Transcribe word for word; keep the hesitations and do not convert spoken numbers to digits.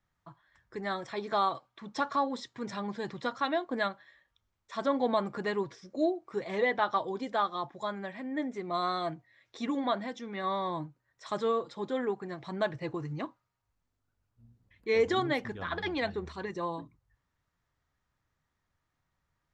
아 그냥 자기가 도착하고 싶은 장소에 도착하면 그냥 자전거만 그대로 두고 그 앱에다가 어디다가 보관을 했는지만 기록만 해 주면 자저 저절로 그냥 반납이 되거든요. 와 너무 예전에 그 신기하네요. 따릉이랑 좀 네. 다르죠.